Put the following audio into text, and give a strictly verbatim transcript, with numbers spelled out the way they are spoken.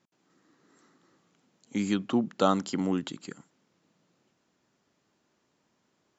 ютуб танки мультики